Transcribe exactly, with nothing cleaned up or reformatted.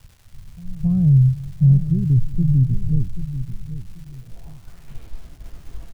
Fine, I agree this could be the case.